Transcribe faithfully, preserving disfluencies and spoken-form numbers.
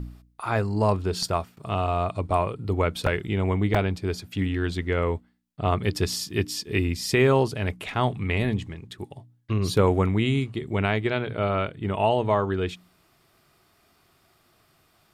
I love this stuff uh, about the website. You know, when we got into this a few years ago, um, it's a it's a sales and account management tool. Mm. So when we get, when I get on, uh, you know, all of our relationships